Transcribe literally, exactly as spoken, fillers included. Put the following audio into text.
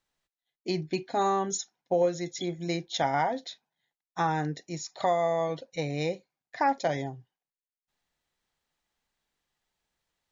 it becomes positively charged and is called a cation.